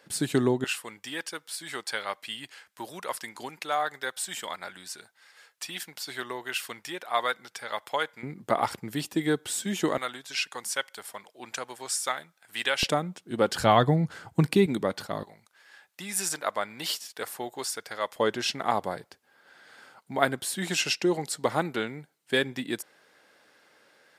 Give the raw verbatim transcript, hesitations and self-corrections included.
Psychologisch fundierte Psychotherapie beruht auf den Grundlagen der Psychoanalyse. Tiefenpsychologisch fundiert arbeitende Therapeuten beachten wichtige psychoanalytische Konzepte von Unterbewusstsein, Widerstand, Übertragung und Gegenübertragung. Diese sind aber nicht der Fokus der therapeutischen Arbeit. Um eine psychische Störung zu behandeln, werden die ihr